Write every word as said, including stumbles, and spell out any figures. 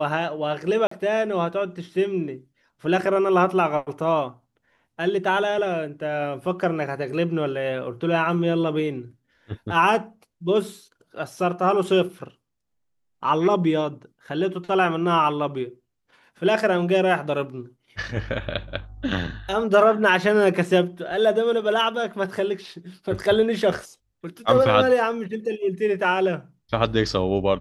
وه... وهغلبك تاني وهتقعد تشتمني، وفي الاخر انا اللي هطلع غلطان. قال لي تعالى يلا، انت مفكر انك هتغلبني ولا ايه؟ قلت له يا عم يلا بينا. قعدت بص خسرتها له صفر على الابيض، خليته طالع منها على الابيض. في الاخر قام جاي رايح ضربني. قام ضربني عشان انا كسبته. قال لي ده انا بلعبك، ما تخليكش ما تخليني شخص. قلت له طب عم في انا مالي حد يا عم، مش انت اللي قلت لي تعالى؟ في حد يكسب ابوه برضه.